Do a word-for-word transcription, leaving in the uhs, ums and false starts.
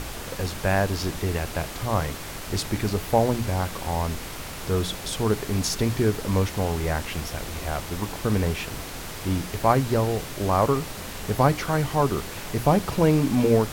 as bad as it did at that time is because of falling back on those sort of instinctive emotional reactions that we have, the recrimination, the if I yell louder, if I try harder, if I cling more